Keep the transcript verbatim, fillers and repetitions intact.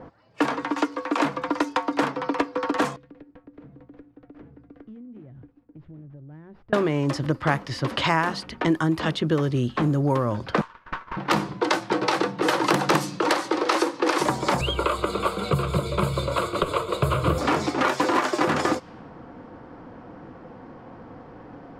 India is one of the last domains of the practice of caste and untouchability in the world.